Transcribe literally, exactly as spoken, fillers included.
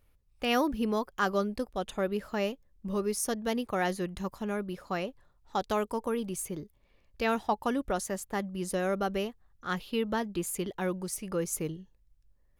তেওঁ ভীমক আগন্তুক পথৰ বিষয়ে ভৱিষ্যদ্বাণী কৰা যুদ্ধখনৰ বিষয়ে সতৰ্ক কৰি দিছিল, তেওঁৰ সকলো প্ৰচেষ্টাত বিজয়ৰ বাবে আশীৰ্বাদ দিছিল আৰু গুচি গৈছিল।